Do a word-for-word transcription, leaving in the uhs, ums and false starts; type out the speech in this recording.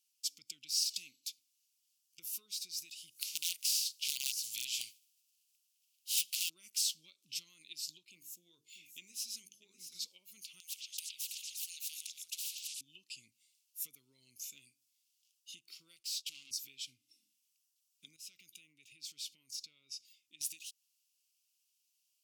but they're distinct. The first is that he corrects John's vision. He corrects what John is looking for. And this is important because oftentimes our doubts come from the fact that we're just simply looking for the wrong thing. He corrects John's vision. And the second thing that his response does is that he